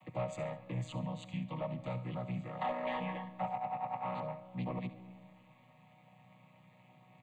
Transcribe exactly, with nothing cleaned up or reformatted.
¿Qué pasa? Eso nos quitó la mitad de la vida.